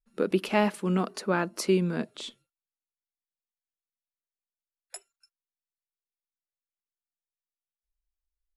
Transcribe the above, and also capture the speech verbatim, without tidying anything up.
but be careful not to add too much.